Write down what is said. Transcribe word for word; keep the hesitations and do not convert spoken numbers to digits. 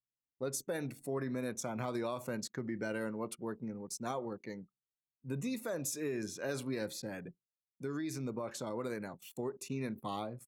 let's spend forty minutes on how the offense could be better and what's working and what's not working. The defense is, as we have said, the reason the Bucs are, what are they now, fourteen and five?